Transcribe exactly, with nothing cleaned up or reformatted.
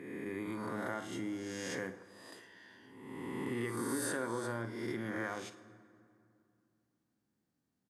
incontrarci e, e questa è la cosa che mi piace.